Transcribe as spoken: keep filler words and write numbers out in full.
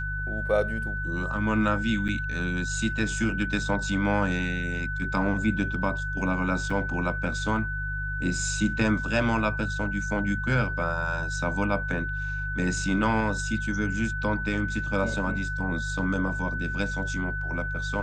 ou pas du tout? Euh, à mon avis, oui. Euh, si tu es sûr de tes sentiments et que tu as envie de te battre pour la relation, pour la personne, et si tu aimes vraiment la personne du fond du cœur, ben, ça vaut la peine. Mais sinon, si tu veux juste tenter une petite relation à distance sans même avoir des vrais sentiments pour la personne,